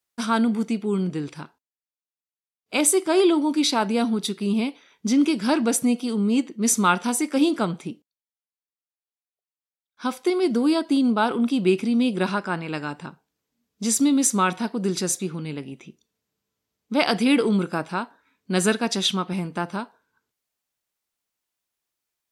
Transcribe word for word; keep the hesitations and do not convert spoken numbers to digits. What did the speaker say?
सहानुभूतिपूर्ण दिल था। ऐसे कई लोगों की शादियां हो चुकी हैं जिनके घर बसने की उम्मीद मिस मार्था से कहीं कम थी। हफ्ते में दो या तीन बार उनकी बेकरी में एक ग्राहक आने लगा था, जिसमें मिस मार्था को दिलचस्पी होने लगी थी। वह अधेड़ उम्र का था, नजर का चश्मा पहनता था